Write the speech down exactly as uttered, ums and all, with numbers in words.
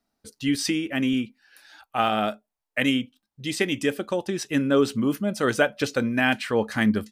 Do you see any uh, any do you see any difficulties in those movements, or is that just a natural kind of